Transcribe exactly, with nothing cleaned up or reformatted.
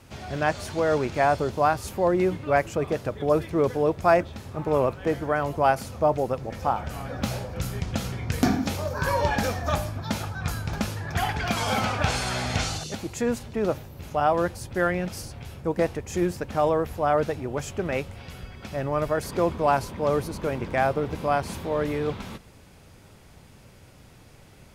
And that's where we gather glass for you. You actually get to blow through a blowpipe and blow a big round glass bubble that will pop. If you choose to do the flower experience, you'll get to choose the color of flower that you wish to make. And one of our skilled glass blowers is going to gather the glass for you.